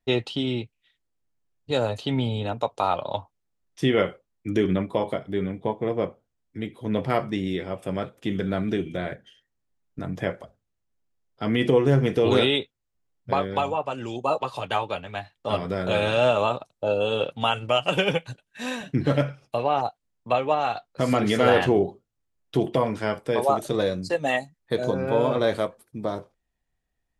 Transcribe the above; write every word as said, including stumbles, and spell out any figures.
ประเทศที่ที่อะไรที่มีน้ำประปาเหรอที่แบบดื่มน้ำก๊อกอะดื่มน้ำก๊อกแล้วแบบมีคุณภาพดีครับสามารถกินเป็นน้ำดื่มได้น้ำแทบอะอ่ะมีตัวเลือกมีตัวเลือกโอ้ยเออบัสบัสว่าบัสรู้บัสบัสขอเดาก่อนได้ไหมต้อ๋อนเออได้ได้ได้ ว่าเออมันปะบัสว่าบัสว่าถ้ามันงี้สวิตเซอร์แลนด์น่าจะถูกถูกต้องครับแต่สบัสว่าวิตเซอร์แลนด์ใช่ไหมเหเออตุผลเพราะอะไรครับคุณบาส